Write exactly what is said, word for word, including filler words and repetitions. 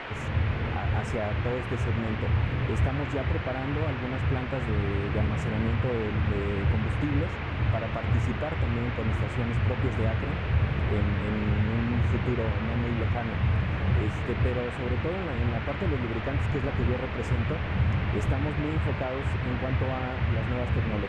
hacia todo este segmento. Estamos ya preparando algunas plantas de, de almacenamiento de, de combustibles para participar también con estaciones propias de Acron en, en un futuro no muy lejano. Este, pero sobre todo en la, en la parte de los lubricantes, que es la que yo represento, estamos muy enfocados en cuanto a las nuevas tecnologías.